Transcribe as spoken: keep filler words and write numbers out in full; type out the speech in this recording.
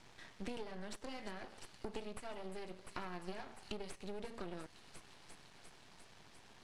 Dir la nostra edat, utilitzar el verb a adiar i descriure colors.